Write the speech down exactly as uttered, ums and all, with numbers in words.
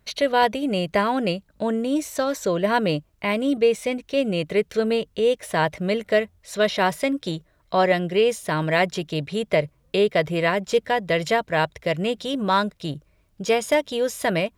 राष्ट्रवादी नेताओं ने उन्नीस सौ सोलह में एनी बेसेंट के नेतृत्व में एक साथ मिलकर स्वशासन की और अंग्रेज साम्राज्य के भीतर एक अधिराज्य का दर्जा प्राप्त करने की मांग की, जैसा कि उस समय